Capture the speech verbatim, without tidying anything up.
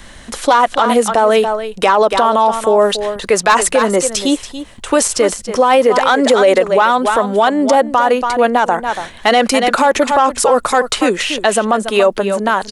flat on his belly, galloped on all fours, took his basket in his teeth, twisted, glided, undulated, wound from one dead body to another, and emptied the cartridge box or cartouche as a monkey opens a nut.